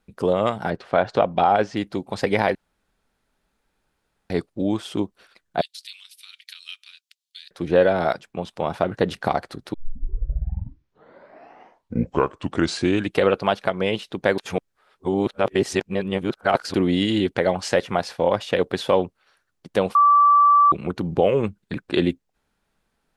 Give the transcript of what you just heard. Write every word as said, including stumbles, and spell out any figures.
clã, aí tu faz tua base, tu consegue raidar recurso, aí tu tem uma fábrica lá, tu gera, tipo, vamos supor, uma fábrica de cacto. Tu, o cacto crescer, ele quebra automaticamente, tu pega o da P C, nem viu os cactos destruir, pegar um set mais forte, aí o pessoal que tem um f- muito bom, ele, ele